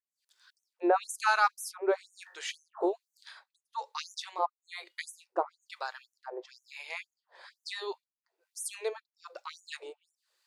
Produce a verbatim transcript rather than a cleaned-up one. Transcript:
नमस्कार, आप सुन रहे हैं दुष्यंत को। तो आज हम आपको एक ऐसी कहानी के बारे में बताने चाहते हैं जो सुनने में बहुत आम लगेगी,